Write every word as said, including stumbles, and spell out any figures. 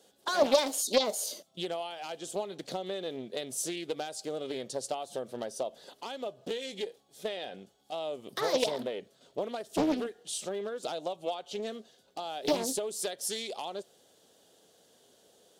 Oh, yes, yes. You know, I, I just wanted to come in and, and see the masculinity and testosterone for myself. I'm a big fan of Porcelain oh, yeah. Maid. One of my favorite mm-hmm. streamers. I love watching him. Uh, yeah. He's so sexy, honest.